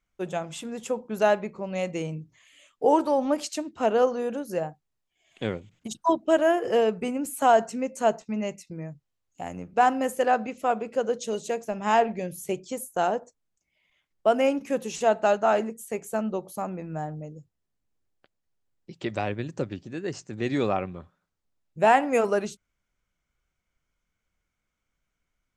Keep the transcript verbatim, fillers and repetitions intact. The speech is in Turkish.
Hocam şimdi çok güzel bir konuya değin. Orada olmak için para alıyoruz ya. Evet. İşte o para e, benim saatimi tatmin etmiyor. Yani ben mesela bir fabrikada çalışacaksam her gün sekiz saat bana en kötü şartlarda aylık seksen doksan bin vermeli. İki vermeli tabii ki de de işte veriyorlar mı? Vermiyorlar işte.